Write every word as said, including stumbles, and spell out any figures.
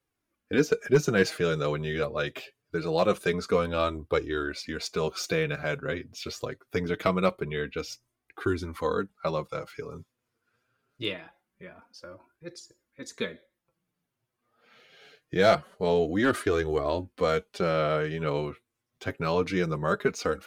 It is it is a nice feeling though when you got like there's a lot of things going on, but you're you're still staying ahead, right? It's just like things are coming up and you're just cruising forward. I love that feeling. Yeah, yeah. So it's it's good. Yeah. Well, we are feeling well, but uh, you know, technology and the markets aren't